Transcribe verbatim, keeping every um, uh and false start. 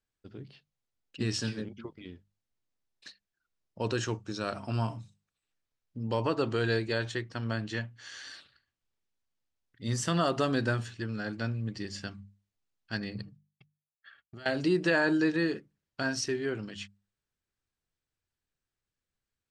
dedik. İlk film Kesinlikle. çok iyi. O da çok güzel ama Baba da böyle gerçekten bence insanı adam eden filmlerden mi diyesem. Hani verdiği değerleri ben seviyorum açık.